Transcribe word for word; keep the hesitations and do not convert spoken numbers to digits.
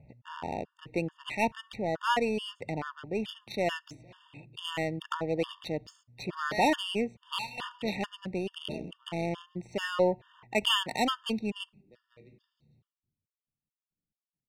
uh, things happen to our bodies and our relationships, and our relationships to our bodies after having a baby. And so, again, I don't think you